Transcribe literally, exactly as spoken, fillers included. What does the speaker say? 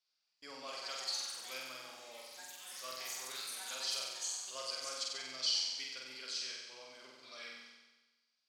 Imamo mali grafičkih problema, imamo dva, tri povređena igrača. Lazar Matić koji je naš bitan igrač je polomio ruku na